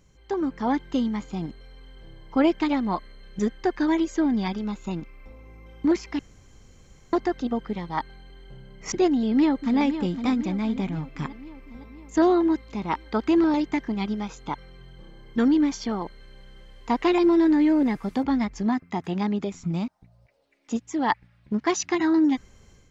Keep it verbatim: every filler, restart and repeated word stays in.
とも変わっていません。これからもずっと変わりそうにありません。もしかしてその時僕らはすでに夢を叶えていたんじゃないだろうか。そう思ったらとても会いたくなりました。飲みましょう。宝物のような言葉が詰まった手紙ですね。実は昔から音楽